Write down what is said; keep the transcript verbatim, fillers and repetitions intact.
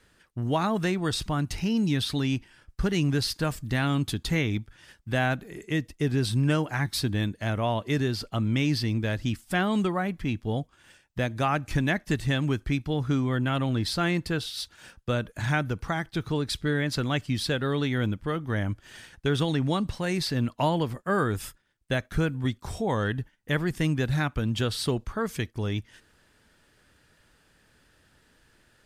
while they were spontaneously putting this stuff down to tape, that it, it is no accident at all. It is amazing that he found the right people, that God connected him with people who are not only scientists, but had the practical experience. And like you said earlier in the program, there's only one place in all of Earth that could record everything that happened just so perfectly.